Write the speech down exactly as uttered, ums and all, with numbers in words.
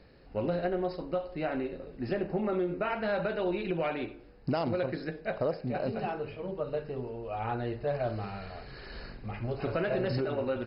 والله أنا ما صدقت يعني، لذلك هم من بعدها بدأوا يقلبوا عليه. نعم خلاص. يعني عن الحروب التي عانيتها مع محمود في قناة الناس والله